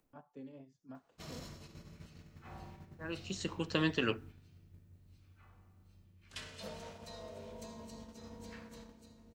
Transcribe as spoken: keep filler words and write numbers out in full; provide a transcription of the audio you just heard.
más tenés, más que yo. Claro, es que hice justamente lo...